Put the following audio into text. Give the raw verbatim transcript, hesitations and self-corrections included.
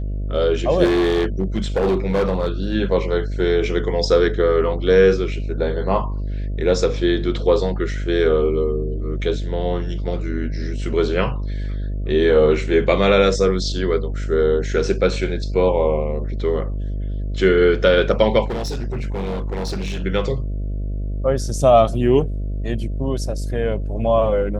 Euh, j'ai Ah ouais. fait beaucoup de sports de combat dans ma vie. Enfin, j'avais fait, j'avais commencé avec euh, l'anglaise, j'ai fait de la M M A. Et là, ça fait deux trois ans que je fais euh, quasiment uniquement du, du jiu-jitsu brésilien. Et euh, je vais pas mal à la salle aussi, ouais, donc je suis, je suis assez passionné de sport, euh, plutôt, ouais. Tu t'as, t'as pas encore commencé, du coup, tu commences commencer le J B bientôt? Oui, c'est ça, à Rio. Et du coup, ça serait euh, pour moi euh, une